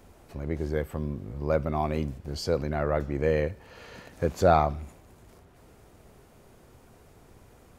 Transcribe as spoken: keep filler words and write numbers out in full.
Because they're from Lebanon, he, there's certainly no rugby there. It's um,